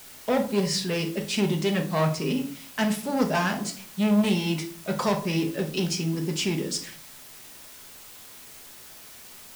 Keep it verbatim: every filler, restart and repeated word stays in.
obviously a Tudor dinner party, and for that you need a copy of Eating with the Tudors.